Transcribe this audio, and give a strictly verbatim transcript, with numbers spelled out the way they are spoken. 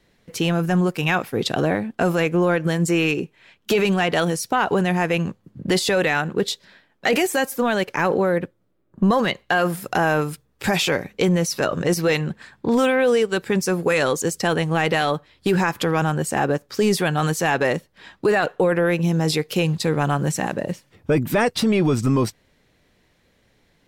a team of them looking out for each other, of like Lord Lindsay giving Lydell his spot when they're having the showdown, which I guess that's the more like outward moment of of pressure in this film, is when literally the Prince of Wales is telling Lydell, you have to run on the Sabbath. Please run on the Sabbath, without ordering him as your king to run on the Sabbath. Like, that to me was the most